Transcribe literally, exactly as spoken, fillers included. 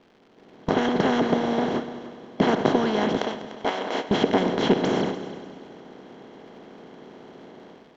takoyaki and fish and chips